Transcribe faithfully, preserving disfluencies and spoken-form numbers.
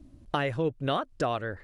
I hope not, daughter.